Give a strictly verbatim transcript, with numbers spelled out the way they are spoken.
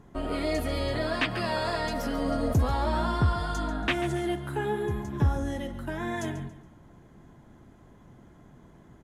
Is it a crime to fall? Is it a crime? How is it a crime?